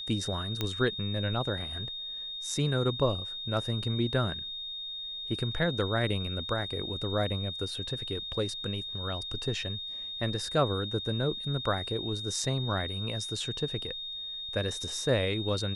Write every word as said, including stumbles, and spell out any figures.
these lines was written in another hand, "See note above, nothing can be done." He compared the writing in the bracket with the writing of the certificate placed beneath Morrell's petition, and discovered that the note in the bracket was the same writing as the certificate, that is to say, was